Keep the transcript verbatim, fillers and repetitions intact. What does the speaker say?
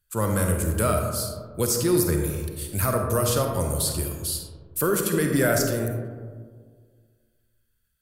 From Manager does, what skills they need, and how to brush up on those skills. First, you may be asking,